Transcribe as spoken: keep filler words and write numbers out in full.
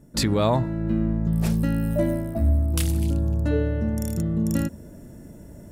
too well.